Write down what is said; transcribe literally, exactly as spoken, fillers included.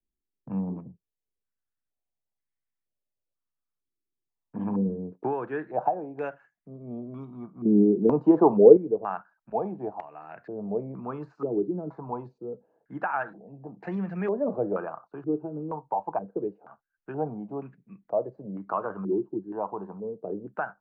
嗯嗯，不过我觉得还有一个，你你你你你能接受魔芋的话，魔芋最好了。这个魔芋魔芋丝，我经常吃魔芋丝，一大它因为它没有任何热量，所以说它能够饱腹感特别强。所以说你就搞点自己搞点什么油醋汁啊或者什么东西把它一拌，